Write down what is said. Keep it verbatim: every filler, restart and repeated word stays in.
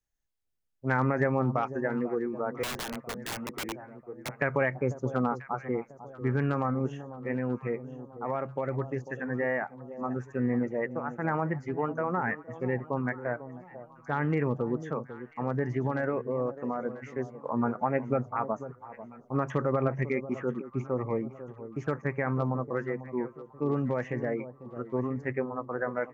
মানে আমরা যেমন বাসে জার্নি করি বা ট্রেনে জার্নি করি, একটার পর একটা স্টেশন আসে, বিভিন্ন মানুষ ট্রেনে উঠে, আবার পরবর্তী স্টেশনে যায় মানুষজন নেমে যায়। তো আসলে আমাদের জীবনটাও না আসলে এরকম একটা জার্নির মতো, বুঝছো? আমাদের জীবনেরও আহ, তোমার বিশেষ মানে অনেকগুলো ভাব আছে। আমরা ছোটবেলা থেকে কিশোর কিশোর হই, কিশোর থেকে আমরা মনে করো যে একটু তরুণ বয়সে যাই, তারপরে তরুণ থেকে মনে করো যে আমরা